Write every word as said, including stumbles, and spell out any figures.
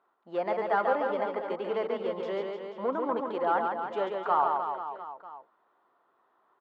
எனது தவறு எனக்கு தெரிகிறது என்று முணுமுணுக்கிறான் ஜெல்கா.